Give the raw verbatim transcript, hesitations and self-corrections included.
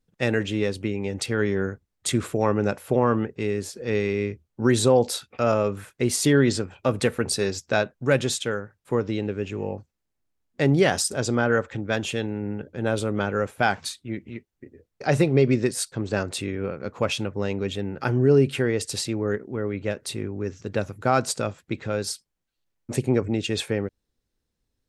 energy as being anterior to form, and that form is a result of a series of, of differences that register for the individual. And yes, as a matter of convention and as a matter of fact, you, you I think maybe this comes down to a question of language. And I'm really curious to see where, where we get to with the death of God stuff, because I'm thinking of Nietzsche's famous